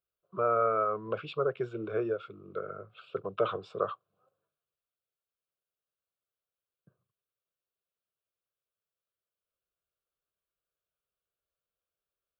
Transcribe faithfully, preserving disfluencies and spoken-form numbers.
ما ما فيش مراكز اللي هي في ال في المنتخب الصراحة.